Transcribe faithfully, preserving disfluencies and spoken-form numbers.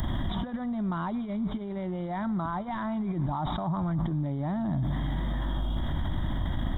ఈశ్వరుణ్ణి మాయ ఏం చేయలేదయ్యా, మాయ ఆయనకి దాసోహం అంటుందయ్యా.